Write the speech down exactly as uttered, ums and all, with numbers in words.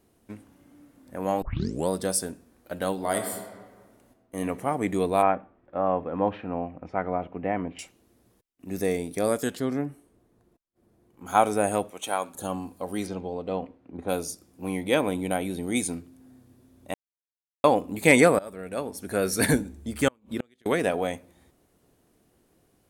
and want well-adjusted adult life, and it'll probably do a lot of emotional and psychological damage. Do they yell at their children? How does that help a child become a reasonable adult? Because when you're yelling, you're not using reason. And oh, you can't yell at other adults because you can't, you don't get your way that way.